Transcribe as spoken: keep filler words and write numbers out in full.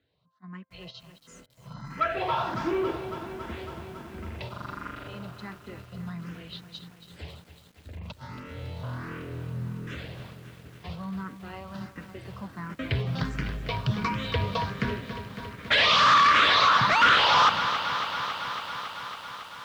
for my patients. Let them out! Main objective in my relationships. I will not violate the physical boundaries.